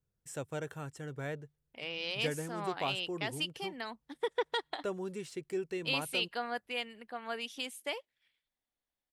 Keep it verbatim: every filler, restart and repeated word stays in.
सफ़र खां अचण बैदि जॾहिं मुंहिंजो Eso, eh, पासपोर्ट casi गुम que थियो, no. त मुंहिंजी शिकिल ते ¿Y sí, मातम como, tien- como dijiste?